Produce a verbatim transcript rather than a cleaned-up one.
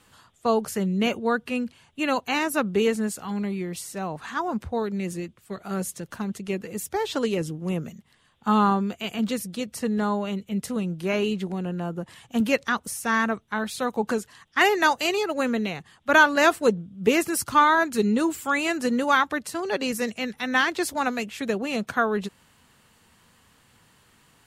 folks and networking. You know, as a business owner yourself, how important is it for us to come together, especially as women, um, and, and just get to know and, and to engage one another and get outside of our circle? Because I didn't know any of the women there, but I left with business cards and new friends and new opportunities. And, and, and I just want to make sure that we encourage